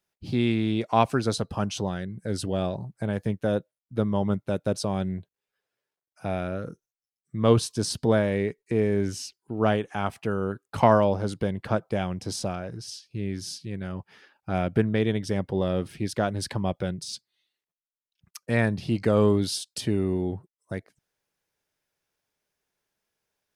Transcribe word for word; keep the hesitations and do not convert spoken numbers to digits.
he offers us a punchline as well. And I think that the moment that that's on uh, most display is right after Carl has been cut down to size. He's, you know, uh, been made an example of, he's gotten his comeuppance, and he goes to like